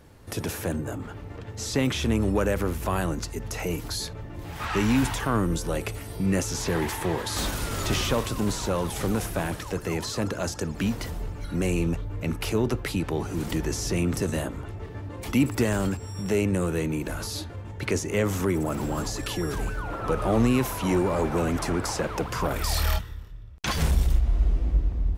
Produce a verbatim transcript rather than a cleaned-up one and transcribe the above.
to defend them, sanctioning whatever violence it takes. They use terms like necessary force to shelter themselves from the fact that they have sent us to beat, maim, and kill the people who would do the same to them. Deep down, they know they need us, because everyone wants security, but only a few are willing to accept the price.